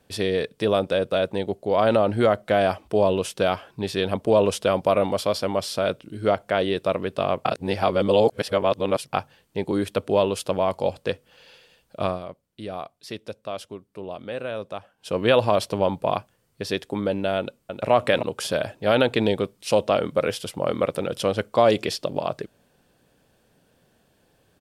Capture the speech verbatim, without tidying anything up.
tilanteita, että niinku kun aina on hyökkääjä, puolustaja, niin siinähän puolustaja on paremmassa asemassa, että hyökkääjiä tarvitaan, niin hävemme loukkaiskevaltonnasta niinku yhtä puolustavaa kohti. Uh, ja sitten taas kun tullaan mereltä, se on vielä haastavampaa. Ja sitten kun mennään rakennukseen, ja ainakin niinku sotaympäristössä mä oon ymmärtänyt, että se on se kaikista vaativaa.